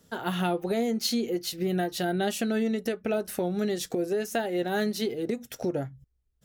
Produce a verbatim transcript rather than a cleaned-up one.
Aha bwenki ekibiina kya National Unity Platform nikikozesa erangi erikutukura.